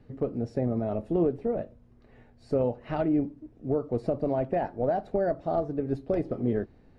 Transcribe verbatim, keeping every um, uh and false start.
You're putting the same amount of fluid through it. So how do you work with something like that? Well, that's where a positive displacement meter